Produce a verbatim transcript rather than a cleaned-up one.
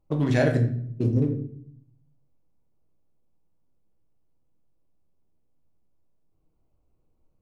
برضه مش عارف الجمهور.